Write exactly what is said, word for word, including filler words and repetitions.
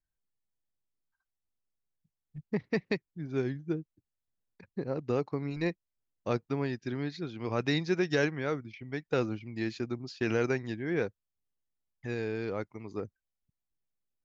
Güzel güzel. Ya daha komiğini aklıma getirmeye çalışıyorum. Ha deyince de gelmiyor abi. Düşünmek lazım. Şimdi yaşadığımız şeylerden geliyor ya eee, aklımıza.